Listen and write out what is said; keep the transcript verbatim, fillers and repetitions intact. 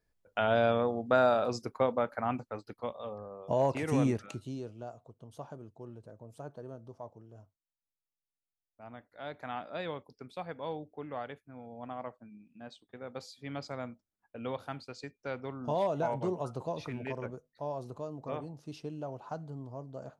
آه وبقى اصدقاء بقى، كان عندك اصدقاء آه اه كتير كتير ولا؟ كتير، لا كنت مصاحب الكل تق- كنت مصاحب تقريبا الدفعة كلها. انا ك- آه كان ع- ايوه كنت مصاحب اه، وكله عارفني وانا اعرف الناس وكده، بس في مثلا اللي هو خمسة ستة دول اه لا، صحابك دول بقى، اصدقائك شلتك. المقربين، اه اصدقائي اه المقربين في شلة ولحد النهاردة